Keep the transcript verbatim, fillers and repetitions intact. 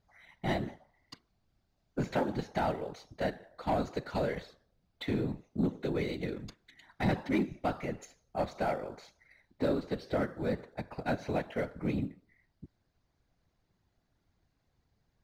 And let's start with the style rules that cause the colors to look the way they do. I have three buckets of style rules. Those that start with a, a selector of green,